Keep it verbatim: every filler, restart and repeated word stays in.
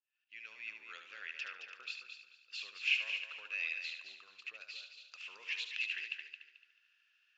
You know you were a very terrible person, a sort of Charlotte Corday in a schoolgirl's dress, a ferocious patriot.